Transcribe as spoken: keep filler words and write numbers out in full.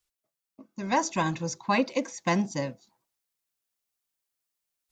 The restaurant was quite expensive.